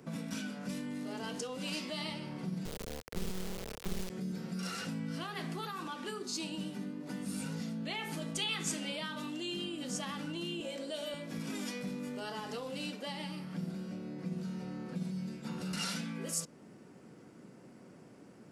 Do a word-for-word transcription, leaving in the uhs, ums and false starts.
but I don't need that. Honey, put on my blue jeans, barefoot dancing the autumn leaves. I need love, but I don't need that. Let's